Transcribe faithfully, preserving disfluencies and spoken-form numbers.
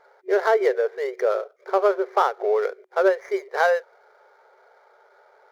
因为他演的是一个，他算是法国人，他在戏他在